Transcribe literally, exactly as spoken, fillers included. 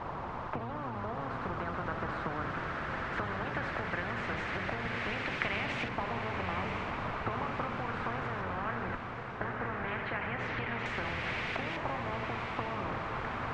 cria um monstro dentro da pessoa. São muitas cobranças, o conflito cresce fora do normal, toma proporções enormes, compromete a respiração, compromete o sono.